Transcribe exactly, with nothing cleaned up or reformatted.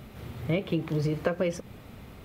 né, que inclusive está com esse